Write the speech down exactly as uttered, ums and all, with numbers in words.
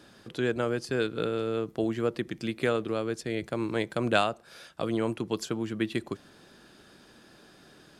Protože jedna věc je e, používat ty pytlíky, ale druhá věc je někam, někam dát a vnímám tu potřebu, že by těch kočů